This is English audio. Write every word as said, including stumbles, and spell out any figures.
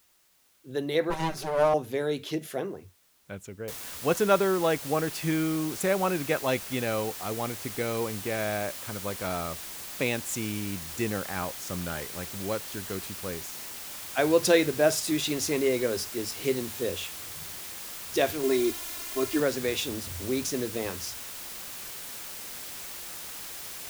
the neighborhoods are all very kid friendly. That's so great. What's another like one or two, say I wanted to get like, you know, I wanted to go and get kind of like a fancy dinner out some night. Like what's your go-to place? I will tell you the best sushi in San Diego is, is Hidden Fish. Definitely book your reservations weeks in advance.